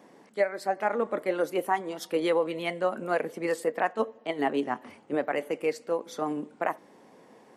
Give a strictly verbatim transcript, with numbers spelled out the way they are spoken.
Quiero resaltarlo porque en los diez años que llevo viniendo no he recibido este trato en la vida. Y me parece que esto son prácticas